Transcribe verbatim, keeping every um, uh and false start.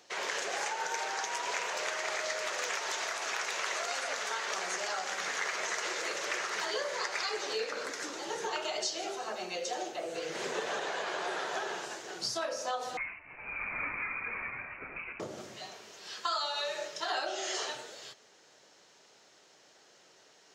I love that, thank you. I love that I get a cheer for having a jelly baby. I'm so self-